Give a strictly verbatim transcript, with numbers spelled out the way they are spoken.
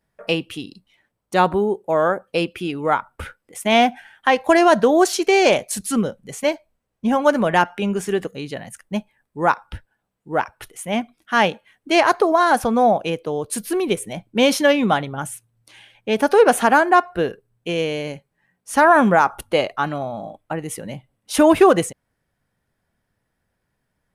エーピー。double or エーピー wrap ですね。はい。これは動詞で包むですね。日本語でもラッピングするとか言うじゃないですかね。wrap。wrap ですね。はい。で、あとは、その、えっと、包みですね。名詞の意味もあります。えー、例えば、サランラップ。えー、サランラップって、あの、あれですよね。商標ですね。